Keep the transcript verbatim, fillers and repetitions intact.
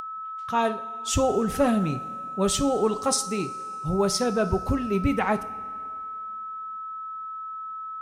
قال سوء الفهم وسوء القصد هو سبب كل بدعة.